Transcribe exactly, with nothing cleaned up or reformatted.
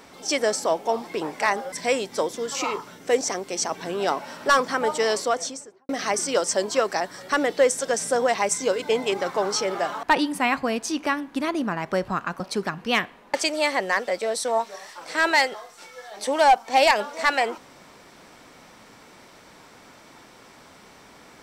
借着手工饼干可以走出去分享给小朋友，让他们觉得说其实他们还是有成就感，他们对这个社会还是有一点点的贡献的。北英三会志工今仔日嘛来陪伴阿国手工饼。今天很难得，就是说他们除了培养他们。